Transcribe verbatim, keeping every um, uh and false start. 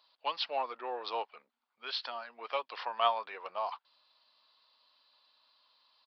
Once more the door was opened, this time without the formality of a knock.